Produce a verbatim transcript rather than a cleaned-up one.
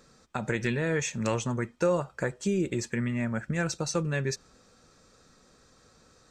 Определяющим должно быть то, какие из применяемых мер способны обеспечить